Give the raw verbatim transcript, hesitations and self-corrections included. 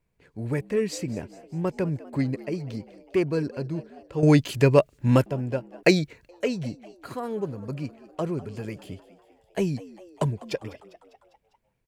ꯋꯦꯇꯔꯁꯤꯡꯅ ꯃꯇꯝ ꯀꯨꯏꯅ ꯑꯩꯒꯤ ꯇꯦꯕꯜ ꯑꯗꯨ ꯊꯑꯣꯏꯈꯤꯗꯕ ꯃꯇꯝꯗ ꯑꯩ ꯑꯩꯒꯤ ꯈꯥꯡꯕ ꯉꯝꯕꯒꯤ ꯑꯔꯣꯏꯕꯗ ꯂꯩꯈꯤ꯫ ꯑꯩ ꯑꯃꯨꯛ ꯆꯠꯂꯣꯏ꯫